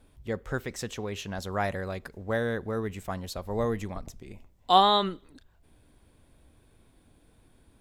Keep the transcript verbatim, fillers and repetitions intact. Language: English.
your perfect situation as a writer, like where where would you find yourself, or where would you want to be? Um,